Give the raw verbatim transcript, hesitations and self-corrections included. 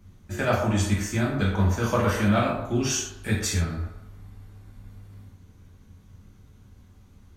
la jurisdicción del Concejo Regional Gush Etzion.